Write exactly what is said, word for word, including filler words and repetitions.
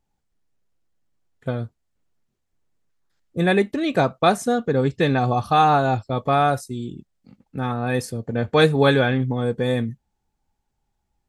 Claro. En la electrónica pasa, pero viste en las bajadas capaz y nada de eso, pero después vuelve al mismo B P M.